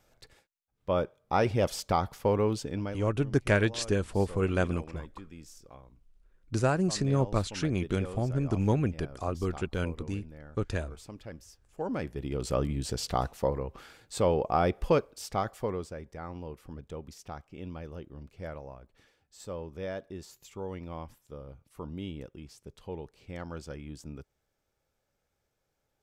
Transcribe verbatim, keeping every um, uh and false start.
But I have stock photos in my... He ordered the carriage, therefore, for eleven o'clock. Desiring Signor Pastrini to inform him the moment that Albert returned to the hotel. Sometimes for my videos, I'll use a stock photo. So I put stock photos I download from Adobe Stock in my Lightroom catalog. So that is throwing off the, for me at least, the total cameras I use in the